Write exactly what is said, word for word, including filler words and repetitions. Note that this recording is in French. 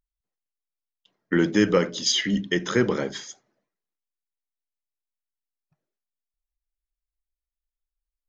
Le débat qui suit est très bref.